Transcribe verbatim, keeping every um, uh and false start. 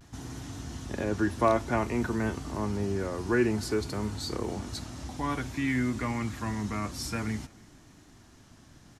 every five pound increment on the uh, rating system. So it's quite a few, going from about seventy